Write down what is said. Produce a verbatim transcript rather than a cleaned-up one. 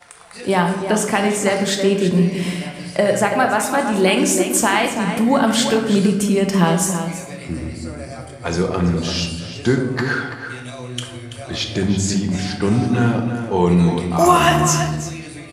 Ja, das kann ich sehr bestätigen. Äh, sag mal, was war die längste Zeit, die du am Stück meditiert hast? Also am Stück bestimmt sieben Stunden und... What?